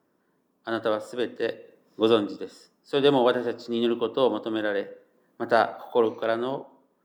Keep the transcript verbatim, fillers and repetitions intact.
あなたはすべてご存知です。それでも私たちに祈ることを求められ、また心からの